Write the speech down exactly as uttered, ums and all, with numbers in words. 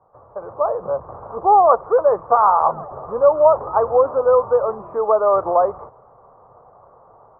Playing this. Oh, Skrillex time! You know what? I was a little bit unsure whether I would like